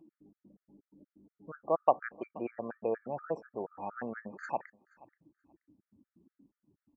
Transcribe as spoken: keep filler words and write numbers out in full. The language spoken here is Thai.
มันก็ปกติดีแต่มันเดินไม่ค่อยสะดวกครับมันขัด